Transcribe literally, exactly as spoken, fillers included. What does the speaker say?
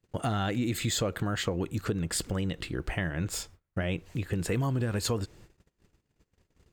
uh, if you saw a commercial, you couldn't explain it to your parents, right? You couldn't say, Mom and Dad, I saw this